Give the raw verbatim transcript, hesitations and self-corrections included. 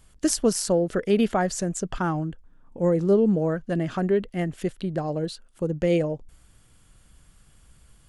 This was sold for eighty-five cents a pound, or a little more than one hundred fifty dollars for the bale.